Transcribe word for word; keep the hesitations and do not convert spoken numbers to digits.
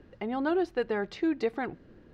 And you'll notice that there are two different